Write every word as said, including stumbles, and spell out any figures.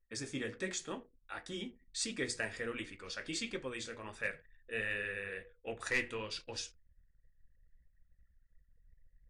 Es decir, el texto aquí sí que está en jeroglíficos. Aquí sí que podéis reconocer eh, objetos, os